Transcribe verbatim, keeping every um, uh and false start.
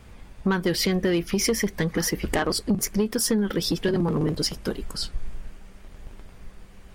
Más de ochenta edificios están clasificados o inscritos en el Registro de Monumentos Históricos.